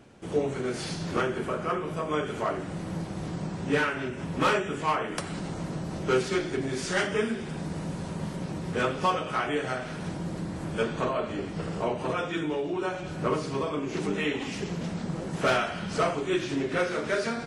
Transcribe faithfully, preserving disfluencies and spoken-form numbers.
confidence ninety-five كم بختار ninety-five يعني ninety-five percent من السامبل ينطبق عليها القراءة دي او القراءة دي الموجودة. لو بس فضلنا بنشوف الايدج فساخد ايدج من كذا لكذا